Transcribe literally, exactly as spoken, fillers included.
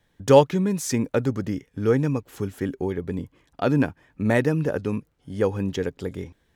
ꯗꯣꯀꯨꯃꯦꯟꯠꯁꯤꯡ ꯑꯗꯨꯕꯨꯗꯤ ꯂꯣꯏꯅꯃꯛ ꯐꯨꯜꯐꯤꯜ ꯑꯣꯏꯔꯕꯅꯤ ꯑꯗꯨꯅ ꯃꯦꯗꯥꯝꯗ ꯑꯗꯨꯝ ꯌꯧꯍꯟꯖꯔꯛꯂꯒꯦ꯫